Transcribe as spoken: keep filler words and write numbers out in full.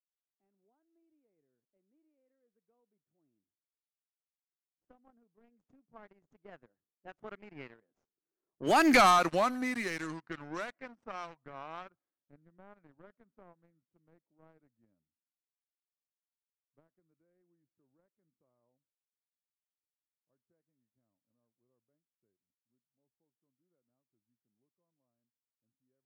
and one mediator. A mediator is a go-between. Someone who brings two parties together. That's what a mediator is. One God, one mediator who can reconcile God and humanity. Reconcile means to make right again. Back in the day, we used to reconcile our checking account and our with our bank statements. We, most folks don't do that now because you can look online and see every